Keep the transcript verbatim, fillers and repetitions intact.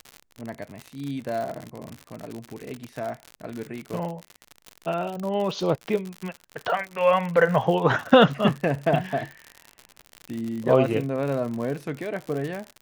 una carnecita, con, con algún puré quizás, algo rico. No. Ah, no, Sebastián, me está dando hambre, no jodas. Sí, ya va siendo hora de almuerzo. ¿Qué hora es por allá?